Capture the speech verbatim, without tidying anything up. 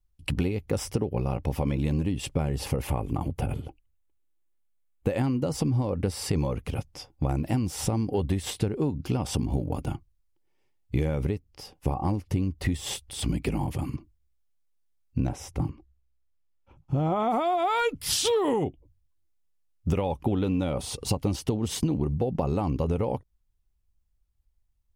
bleka strålar på familjen Rysbergs förfallna hotell. Det enda som hördes i mörkret var en ensam och dyster uggla som hoade. I övrigt var allting tyst som i graven. Nästan. Atsu! Drakolle nös så att en stor snorbobba landade rakt